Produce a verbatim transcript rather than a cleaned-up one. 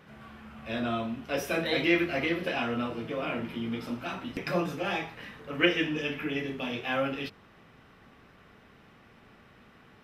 And um, I sent, I gave it, I gave it to Aaron. I was like, yo, Aaron, can you make some copies? It comes back, written and created by Aaron.